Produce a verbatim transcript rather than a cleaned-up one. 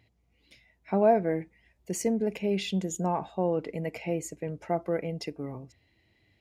However, this implication does not hold in the case of improper integrals.